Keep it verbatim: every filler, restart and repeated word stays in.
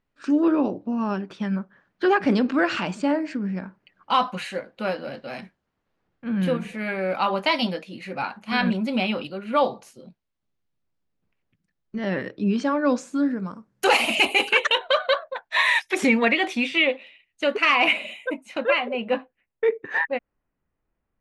猪肉，我的天呐，就它肯定不是海鲜，是不是？啊，不是，对对对，就嗯是啊，我再给你个提示吧，它嗯，名字里面有一个肉字。那鱼香肉丝是吗？对，不行，我这个提示就太就太那个。对。